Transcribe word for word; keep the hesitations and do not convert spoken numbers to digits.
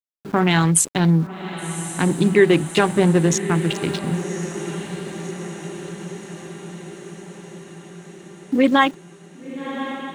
pronouns, and I'm eager to jump into this conversation. We'd like